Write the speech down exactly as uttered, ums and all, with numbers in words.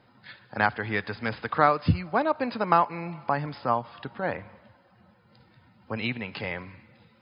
And after he had dismissed the crowds, he went up into the mountain by himself to pray. When evening came,